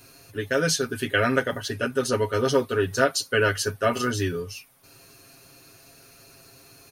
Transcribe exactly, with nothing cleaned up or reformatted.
Les aplicades certificaran la capacitat dels abocadors autoritzats per a acceptar els residus.